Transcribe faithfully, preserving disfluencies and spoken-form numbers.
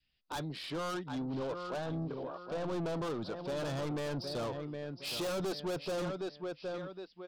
I'm sure you I'm know sure a friend you know or a family member who's a fan of Hangman, so, Hangman, so share this with them. Share this with them.